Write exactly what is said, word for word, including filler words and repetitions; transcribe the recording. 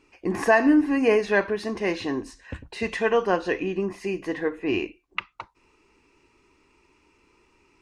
In Simon Vouet's representations, two turtle doves are eating seeds at her feet.